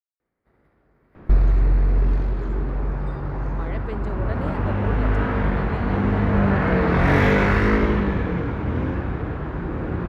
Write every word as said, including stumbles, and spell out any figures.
மழை பெஞ்ச உடனே அந்த ரோட்ல